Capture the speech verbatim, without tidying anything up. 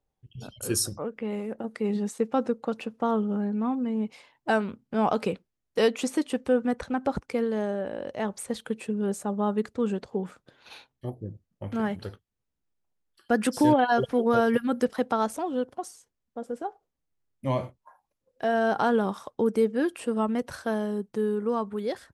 C'est ça. Ok, ok, je sais pas de quoi tu parles vraiment, mais euh, non, ok. Euh, tu sais, tu peux mettre n'importe quelle euh, herbe sèche que tu veux, ça va avec tout, je trouve. Ok, ok, Ouais. d'accord. Bah, du coup, C'est euh, pour euh, le mode de préparation, je pense, bah, c'est ça? ouais, Euh, alors, au début, tu vas mettre euh, de l'eau à bouillir.